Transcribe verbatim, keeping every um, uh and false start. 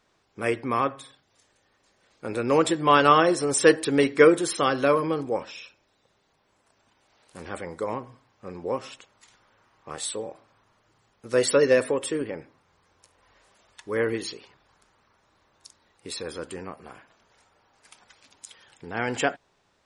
made mud, and anointed mine eyes, and said to me, Go to Siloam and wash. And having gone and washed, I saw. They say therefore to him, Where is he? He says, I do not know. Now in chapter